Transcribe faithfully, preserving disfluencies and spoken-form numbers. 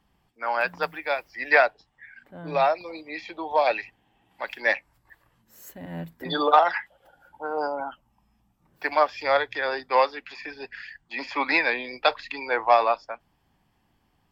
Não é desabrigadas, ilhadas. Tá. Lá no início do vale, Maquiné. Certo. E lá uh, tem uma senhora que é idosa e precisa de insulina. A gente não tá conseguindo levar lá, sabe?